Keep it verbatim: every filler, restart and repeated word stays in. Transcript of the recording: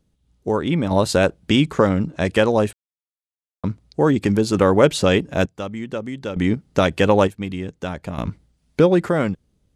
or email us at b crone at get a life dot com, or you can visit our website at w w w dot get a life media dot com. Billy Crone.